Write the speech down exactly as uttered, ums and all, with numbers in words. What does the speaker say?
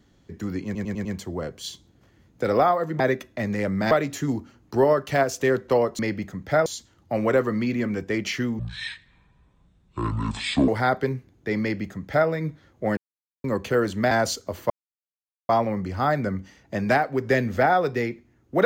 through the in- in- in- interwebs that allow everybody and their everybody to broadcast their thoughts, maybe compelled on whatever medium that they choose. And if so happen, they may be compelling or or charismatic of following behind them, and that would then validate